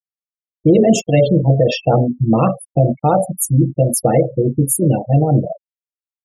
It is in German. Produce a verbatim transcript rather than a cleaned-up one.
Dementsprechend hat der Stamm Mark kein Partizip, wenn zwei Präfixe nacheinander.